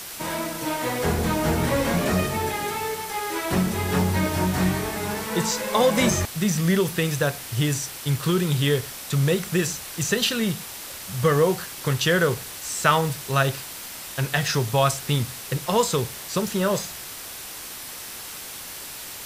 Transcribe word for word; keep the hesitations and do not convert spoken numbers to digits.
It's all these these little things that he's including here to make this essentially Baroque concerto sound like an actual boss theme. And also something else